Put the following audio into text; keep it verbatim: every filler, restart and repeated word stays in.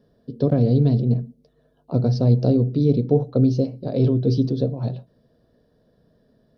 tore ja imeline, aga sa ei taju piiri puhkamise ja elu tõsiduse vahel.